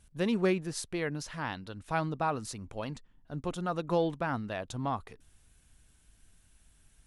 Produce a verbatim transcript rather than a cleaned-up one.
Then he weighed the spear in his hand and found the balancing point and put another gold band there to mark it.